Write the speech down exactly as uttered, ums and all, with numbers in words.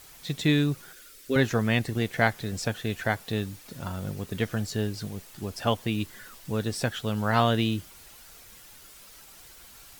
to what is romantically attracted and sexually attracted, um, and what the difference is, what, what's healthy, what is sexual immorality.